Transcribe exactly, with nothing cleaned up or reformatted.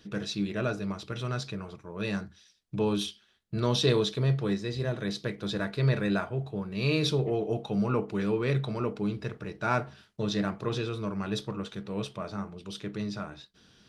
percibir a las demás personas que nos rodean. Vos, no sé, vos qué me puedes decir al respecto. ¿Será que me relajo con eso o, o cómo lo puedo ver, cómo lo puedo interpretar o serán procesos normales por los que todos pasamos? ¿Vos qué pensás?